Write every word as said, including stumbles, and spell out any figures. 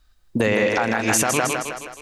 de analizarlos